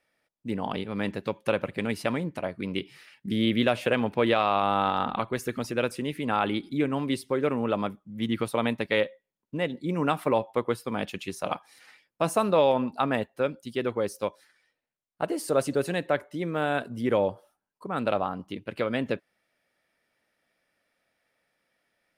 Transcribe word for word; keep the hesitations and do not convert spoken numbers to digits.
di noi, ovviamente top tre perché noi siamo in tre, quindi vi, vi lasceremo poi a, a queste considerazioni finali. Io non vi spoilerò nulla, ma vi dico solamente che nel, in una flop questo match ci sarà. Passando a Matt, ti chiedo questo. Adesso la situazione tag team di Raw, come andrà avanti? Perché ovviamente